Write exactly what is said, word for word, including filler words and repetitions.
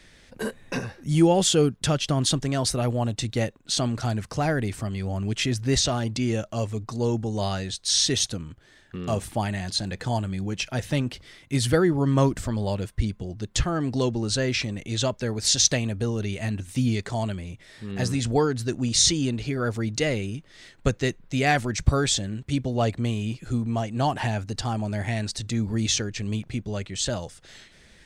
You also touched on something else that I wanted to get some kind of clarity from you on, which is this idea of a globalized system mm. of finance and economy, which I think is very remote from a lot of people. The term globalization is up there with sustainability and the economy mm. as these words that we see and hear every day, but that the average person, people like me who might not have the time on their hands to do research and meet people like yourself,